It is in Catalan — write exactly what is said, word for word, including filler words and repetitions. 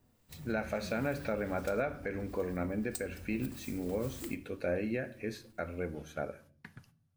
La façana està rematada per un coronament de perfil sinuós i tota ella és arrebossada.